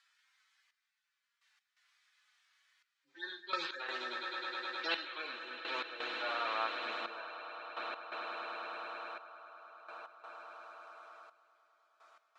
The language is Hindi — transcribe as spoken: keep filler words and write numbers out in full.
बिल्कुल सही, बिल्कुल, बिल्कुल सही कहा आपने।